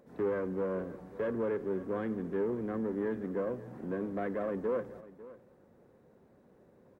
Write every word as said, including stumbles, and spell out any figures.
To have uh, said what it was going to do a number of years ago, and then by golly do it.